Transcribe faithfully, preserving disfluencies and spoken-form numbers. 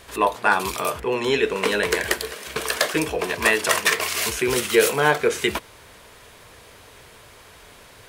ล็อกตามเออตรงนี้หรือตรงนี้อะไรเงี้ยซึ่งผมเนี่ยแม่เจาะหูผมซื้อมาเยอะมากเกือบสิบ